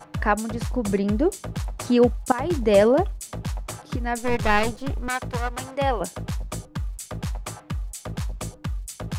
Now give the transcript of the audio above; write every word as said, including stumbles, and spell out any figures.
acabam descobrindo que o pai dela, que na verdade matou a mãe dela.